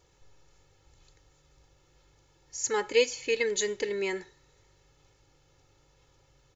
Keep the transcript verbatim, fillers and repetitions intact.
смотреть фильм джентельмен